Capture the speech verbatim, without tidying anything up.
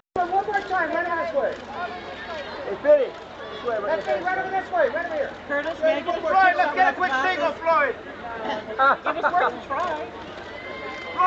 One more time, run out this way. Hey, Billy. This way, right, hey, run over this way, run over here. Curtis, yeah, Floyd, let's get a quick single, Floyd. It was worth a try.